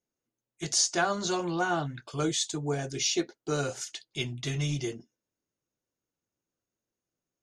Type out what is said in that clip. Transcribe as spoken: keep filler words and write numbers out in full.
It stands on land close to where the ship berthed in Dunedin.